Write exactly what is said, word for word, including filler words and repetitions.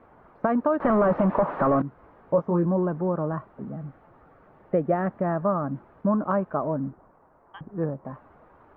Sain toisenlaisen kohtalon, osui mulle vuoro lähtijän. Te jääkää vaan, mun aika on yötä.